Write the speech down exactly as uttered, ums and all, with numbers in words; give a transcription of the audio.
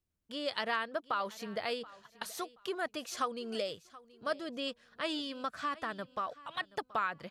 ꯒꯤ ꯑꯔꯥꯟꯕ ꯄꯥꯎꯁꯤꯡꯗ ꯑꯩ ꯑꯁꯨꯛꯀꯤ ꯃꯇꯤꯛ ꯁꯥꯎꯅꯤꯡꯂꯦ ꯃꯗꯨꯗꯤ ꯑꯩ ꯃꯈꯥ ꯇꯥꯅ ꯄꯥꯎ ꯑꯃꯠꯇ ꯄꯥꯗ꯭ꯔꯦ꯫